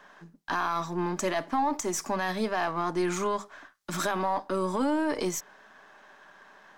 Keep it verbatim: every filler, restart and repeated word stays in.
à remonter la pente? Est-ce qu'on arrive à avoir des jours vraiment heureux? Est-ce